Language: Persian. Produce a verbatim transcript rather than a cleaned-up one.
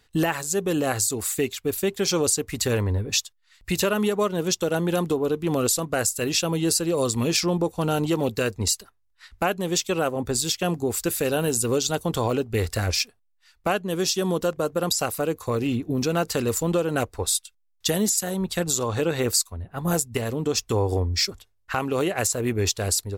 لحظه به لحظه و فکر به فکرش واسه پیتر مینوشت. پیتر هم یه بار نوشت دارم میرم دوباره بیمارستان بستریشم و یه سری آزمایش روم بکنن، یه مدت نیستم. بعد نوشت که روانپزشکم گفته فعلا ازدواج نکن تا حالت بهتر شه. بعد نوشت یه مدت بعد برم سفر کاری، اونجا نه تلفن داره نه پست. جنی سعی میکرد ظاهر رو حفظ کنه اما از درون داشت داغون میشد. حمله‌های عصبی بهش دست میداد.